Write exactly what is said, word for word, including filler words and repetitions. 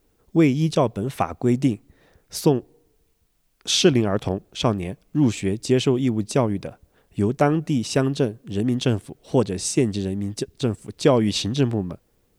未依照本法规定送适龄儿童少年入学接受义务教育的，由当地乡镇人民政府或者县级人民政府教育行政部门